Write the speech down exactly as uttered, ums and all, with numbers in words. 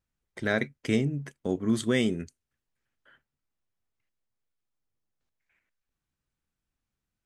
Clark Kent o Bruce Wayne.